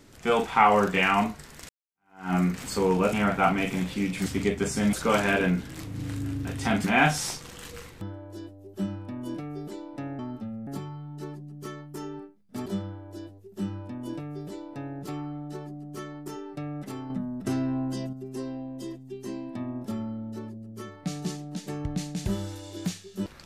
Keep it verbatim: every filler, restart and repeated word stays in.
fill power down. Um, so let me know without making a huge mess to get this in. Let's go ahead and attempt mess.